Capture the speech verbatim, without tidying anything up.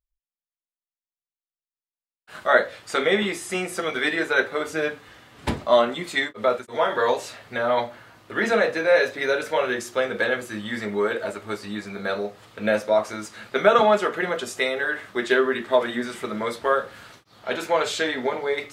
Alright, so maybe you've seen some of the videos that I posted on YouTube about the wine barrels. Now, the reason I did that is because I just wanted to explain the benefits of using wood as opposed to using the metal, the nest boxes. The metal ones are pretty much a standard, which everybody probably uses for the most part. I just want to show you one way